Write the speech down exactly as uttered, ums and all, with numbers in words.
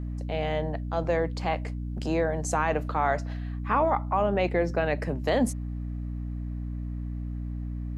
and other tech gear inside of cars, how are automakers going to convince